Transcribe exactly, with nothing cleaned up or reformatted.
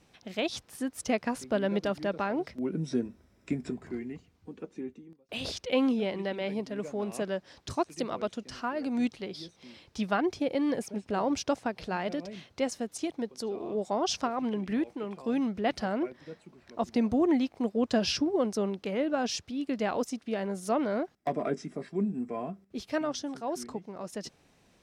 Rechts sitzt Herr Kasperle mit auf der Bank. Wohl im Sinn, ging zum König und erzählte ihm... Echt eng hier in der Märchentelefonzelle, trotzdem aber total gemütlich. Die Wand hier innen ist mit blauem Stoff verkleidet, der ist verziert mit so orangefarbenen Blüten und grünen Blättern. Auf dem Boden liegt ein roter Schuh und so ein gelber Spiegel, der aussieht wie eine Sonne. Aber als sie verschwunden war... Ich kann auch schön rausgucken aus der...